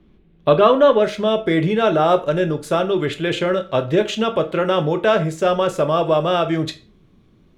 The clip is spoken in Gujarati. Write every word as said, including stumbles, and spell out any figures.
અગાઉના વર્ષમાં પેઢીના લાભ અને નુકસાનનું વિશ્લેષણ અધ્યક્ષના પત્રના મોટા હિસ્સામાં સમાવવામાં આવ્યું છે.